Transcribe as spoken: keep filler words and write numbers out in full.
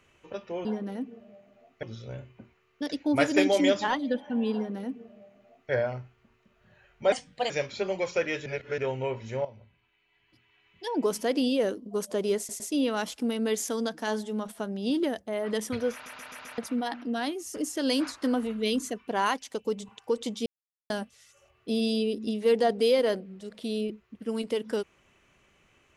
para todos, né? né? E convive na intimidade momentos... da família, né? É. Mas, por exemplo, você não gostaria de aprender um novo idioma? Não, gostaria. Gostaria sim. Eu acho que uma imersão na casa de uma família é, deve ser uma das mais excelentes de ter uma vivência prática, cotidiana e, e verdadeira do que um intercâmbio.